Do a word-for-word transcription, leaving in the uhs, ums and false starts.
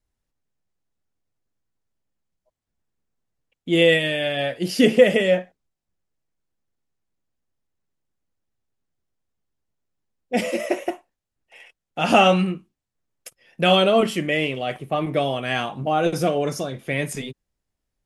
Yeah, yeah. Um, no, I know what you mean. Like if I'm going out, might as well order something fancy.